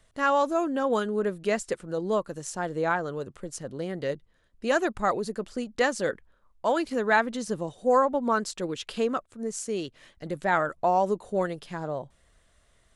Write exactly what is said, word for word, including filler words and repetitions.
Now, although no one would have guessed it from the look at the side of the island where the prince had landed, the other part was a complete desert, owing to the ravages of a horrible monster which came up from the sea and devoured all the corn and cattle.